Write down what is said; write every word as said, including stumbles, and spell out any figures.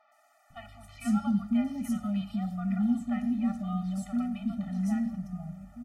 En funció de la potència de línia, pot resultar enviable al soterrament o trasllat.